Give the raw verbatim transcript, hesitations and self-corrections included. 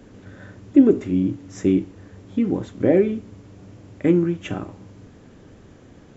Timothy said he was very angry child